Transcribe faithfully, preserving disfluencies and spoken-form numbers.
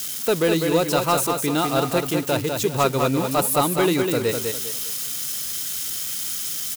ಬೆಳೆಯುವ ಚಹಾ ಸೊಪ್ಪಿನ ಅರ್ಧಕ್ಕಿಂತ ಹೆಚ್ಚು ಭಾಗವನ್ನು ಅಸ್ಸಾಂ ಬೆಳೆಯುತ್ತದೆ.